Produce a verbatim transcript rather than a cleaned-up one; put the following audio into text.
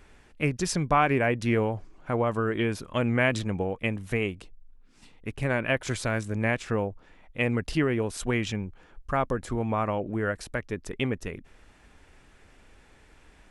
A disembodied ideal, however, is unimaginable and vague. It cannot exercise the natural and material suasion proper to a model we are expected to imitate.